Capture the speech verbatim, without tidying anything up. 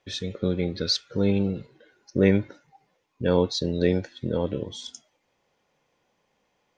including the spleen, lymph nodes and lymph nodules.